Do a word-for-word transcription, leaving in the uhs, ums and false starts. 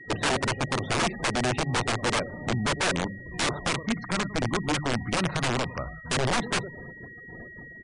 El professor Salista dirigit des del poder. Depèn. Els partits que han tingut la confiança d'Europa. Però no és